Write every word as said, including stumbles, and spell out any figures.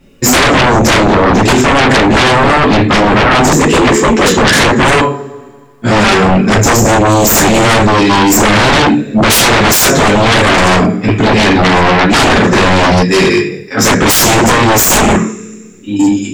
Estamos montando de qué forma cambiarlo y para antes de que me fue, pues por ejemplo, uh, antes de mi salida de Israel, Bashar al-Assad todavía era el primer líder de, de, o sea, presidente de Siria. Y